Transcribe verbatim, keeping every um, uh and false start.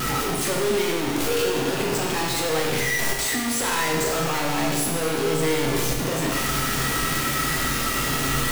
For women, it can sometimes feel like two sides of our lives. Really isn't, doesn't